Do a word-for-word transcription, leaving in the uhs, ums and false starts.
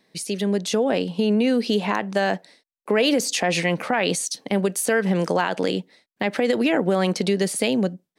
received him with joy. He knew he had the greatest treasure in Christ and would serve him gladly. And I pray that we are willing to do the same with